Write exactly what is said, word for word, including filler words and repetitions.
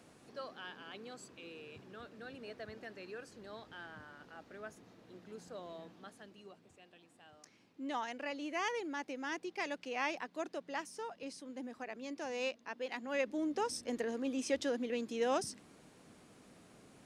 A, a años, eh, no, no el inmediatamente anterior, sino a, a pruebas incluso más antiguas que se han realizado. No, en realidad en matemática lo que hay a corto plazo es un desmejoramiento de apenas nueve puntos entre dos mil dieciocho y dos mil veintidós.